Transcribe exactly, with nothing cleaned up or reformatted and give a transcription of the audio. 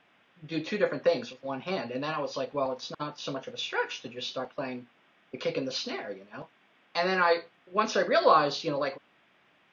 do two different things with one hand. And then I was like, well, it's not so much of a stretch to just start playing the kick and the snare, you know? And then I, once I realized, you know, like